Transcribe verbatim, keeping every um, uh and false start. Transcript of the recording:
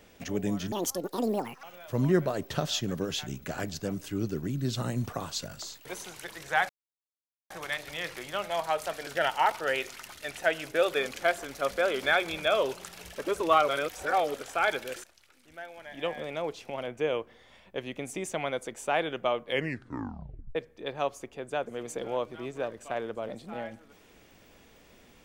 with engineering student Eddie Miller from nearby Tufts University guides them through the redesign process. This is exactly what engineers do. You don't know how something is going to operate until you build it and test it until failure. Now you know that there's a lot of cells with the side of this. You might want to. You don't really know what you want to do. If you can see someone that's excited about anything, it, it helps the kids out. They maybe say, well, if he's that excited about engineering.